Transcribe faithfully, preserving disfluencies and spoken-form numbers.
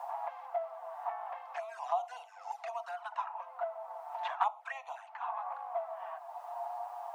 දිල්වාද ලෝකෙම දන්න තරුවක්. ජනප්‍රිය ගායිකාවක්.